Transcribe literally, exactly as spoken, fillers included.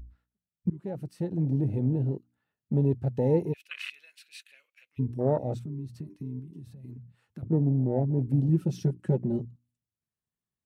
Nu kan jeg fortælle en lille hemmelighed, men et par dage efter Sjællandske skrev, at min bror også var mistænkt i Emilie-sagen, der blev min mor med vilje forsøgt kørt ned.